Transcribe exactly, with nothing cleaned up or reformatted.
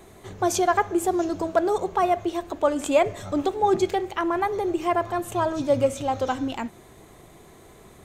Masyarakat bisa mendukung penuh upaya pihak kepolisian untuk mewujudkan keamanan dan diharapkan selalu jaga silaturahmi antar